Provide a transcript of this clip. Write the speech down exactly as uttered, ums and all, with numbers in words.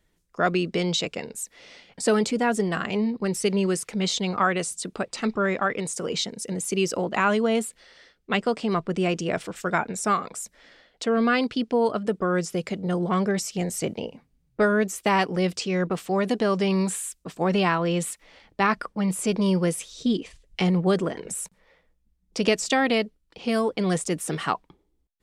grubby bin chickens. So in two thousand nine, when Sydney was commissioning artists to put temporary art installations in the city's old alleyways, Michael came up with the idea for Forgotten Songs, to remind people of the birds they could no longer see in Sydney. Birds that lived here before the buildings, before the alleys, back when Sydney was heath and woodlands. To get started, Hill enlisted some help.